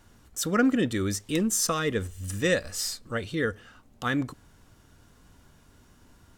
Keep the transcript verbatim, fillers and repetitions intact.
So what I'm going to do is inside of this right here, I'm